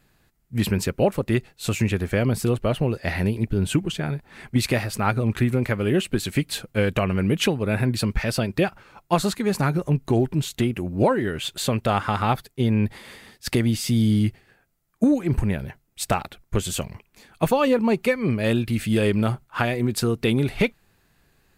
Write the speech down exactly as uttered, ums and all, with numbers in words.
hvis man ser bort fra det, så synes jeg, det er fair, at man stiller spørgsmålet, er han egentlig blevet en superstjerne? Vi skal have snakket om Cleveland Cavaliers specifikt, øh, Donovan Mitchell, hvordan han ligesom passer ind der. Og så skal vi have snakket om Golden State Warriors, som der har haft en, skal vi sige, uimponerende start på sæsonen. Og for at hjælpe mig igennem alle de fire emner, har jeg inviteret Daniel Hæk